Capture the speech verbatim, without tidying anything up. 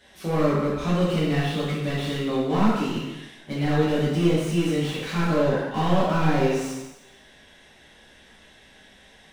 for Republican National Convention in Milwaukee, and now we know the D N C is in Chicago. All eyes